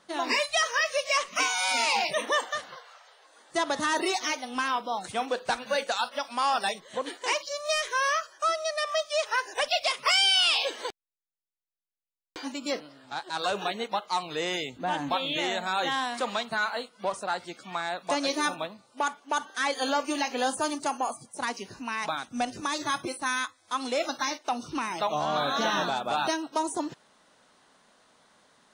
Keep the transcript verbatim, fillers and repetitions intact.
Hey, young, hey, hey. Cha bà tha riết ai chẳng mau bông. Nhóm bịch tăng với tờ ấp nhóc mò này. Ê chị nha hả? Ôi như năm mấy chị hả? Ê chị chị hey. Tí chết. À lời mấy ní bọt ong lì. Bọt lì hơi. Cho mấy tha ấy bọt sài chị khmai. Cho như tha bọt bọt I love you like a love so nhưng trong bọt sài chị khmai. Mình khmai tha phía xa ong lì mà tay tông khmai. Tông khmai. Chẳng bong xông